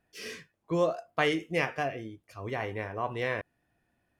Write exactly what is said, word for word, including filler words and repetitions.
กูไปเนี่ยก็ไอเขาใหญ่เนี่ยรอบเนี้ย